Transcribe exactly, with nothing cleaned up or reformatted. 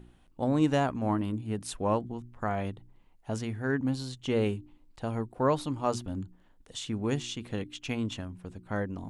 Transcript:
Only that morning he had swelled with pride as he heard Missus J tell her quarrelsome husband that she wished she could exchange him for the cardinal.